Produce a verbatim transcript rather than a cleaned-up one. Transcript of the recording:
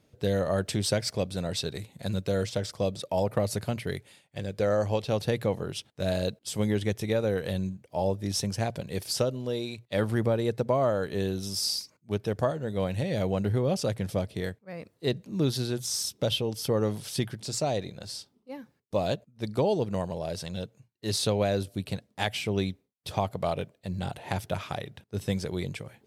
there are two sex clubs in our city and that there are sex clubs all across the country and that there are hotel takeovers, that swingers get together and all of these things happen. If suddenly everybody at the bar is with their partner going, hey, I wonder who else I can fuck here. Right. It loses its special sort of secret society-ness. Yeah. But the goal of normalizing it is so as we can actually talk about it and not have to hide the things that we enjoy.